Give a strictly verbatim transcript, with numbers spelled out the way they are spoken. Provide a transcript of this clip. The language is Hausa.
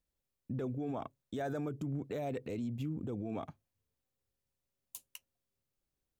da goma ya zama dubu ɗaya da ɗari biyu da goma.